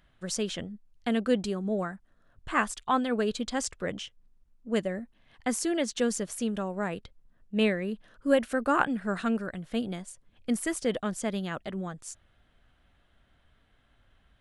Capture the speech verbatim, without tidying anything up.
conversation, and a good deal more, passed on their way to Testbridge, whither, as soon as Joseph seemed all right, Mary, who had forgotten her hunger and faintness, insisted on setting out at once.